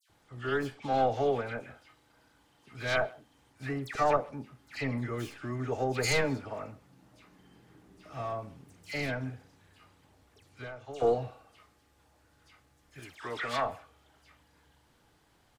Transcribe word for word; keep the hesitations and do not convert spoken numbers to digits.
a very small hole in it that the collet pin goes through to hold the hands on. Um, and that hole is broken off.